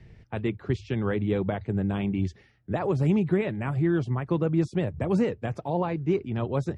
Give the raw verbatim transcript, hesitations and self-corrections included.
I did Christian radio back in the nineties. That was Amy Grant. Now here's Michael W. Smith. That was it. That's all I did. You know, it wasn't,